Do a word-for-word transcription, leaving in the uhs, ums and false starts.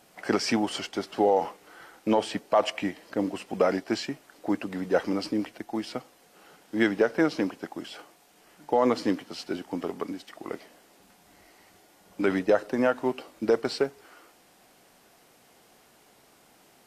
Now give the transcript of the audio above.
красиво същество носи пачки към господарите си, които ги видяхме на снимките, кои са. Вие видяхте ли на снимките, кои са? Кой е на снимките с тези контрабандисти, колеги? Да видяхте някой от ДПС?